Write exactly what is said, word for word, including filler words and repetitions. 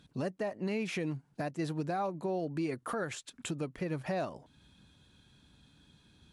Let that nation that is without gold be accursed to the pit of hell.